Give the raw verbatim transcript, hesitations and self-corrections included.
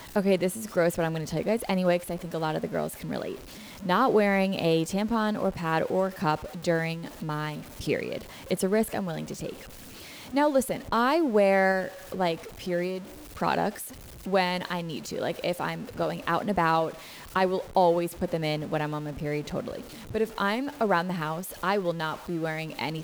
Okay, this is gross, but I'm going to tell you guys anyway because I think a lot of the girls can relate. Not wearing a tampon or pad or cup during my period. It's a risk I'm willing to take. Now listen, I wear like period products when I need to. Like if I'm going out and about, I will always put them in when I'm on my period, totally. But if I'm around the house, I will not be wearing anything